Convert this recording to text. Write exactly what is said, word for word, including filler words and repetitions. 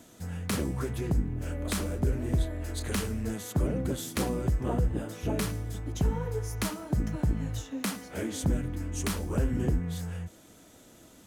Не уходи, последний, скажи мне, сколько стоит моя жизнь? Ничего не стоит твоя жизнь. Эй, смерть, суровая месть.